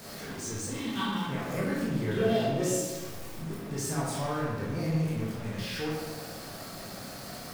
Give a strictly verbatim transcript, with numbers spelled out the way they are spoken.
This is, you know, everything here, this, this sounds hard and demanding, and you're playing a short